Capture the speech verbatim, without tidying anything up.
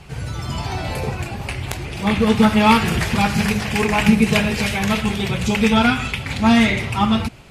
बहुत बहुत धन्यवाद प्राथमिक पूर्व माध्यमिक विद्यालय का कैमर के बच्चों के द्वारा। मैं आमंत्रित